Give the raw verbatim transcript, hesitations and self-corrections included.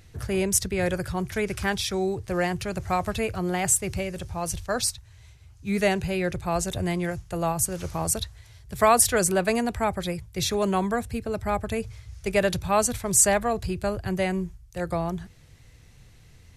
claims to be out of the country, they can't show the renter the property unless they pay the deposit first. You then pay your deposit and then you're at the loss of the deposit. The fraudster is living in the property. They show a number of people the property. They get a deposit from several people and then they're gone.